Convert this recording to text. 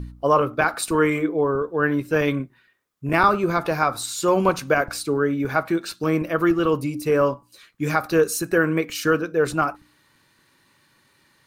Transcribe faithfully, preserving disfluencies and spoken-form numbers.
a lot of backstory or or anything. Now you have to have so much backstory. You have to explain every little detail. You have to sit there and make sure that there's not